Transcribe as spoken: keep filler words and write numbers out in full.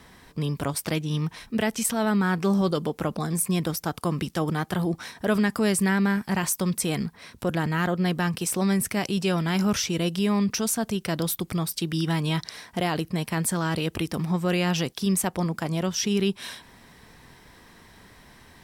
prostredím. Bratislava má dlhodobo problém s nedostatkom bytov na trhu. Rovnako je známa rastom cien. Podľa Národnej banky Slovenska ide o najhorší región, čo sa týka dostupnosti bývania. Realitné kancelárie pritom hovoria, že kým sa ponuka nerozšíri,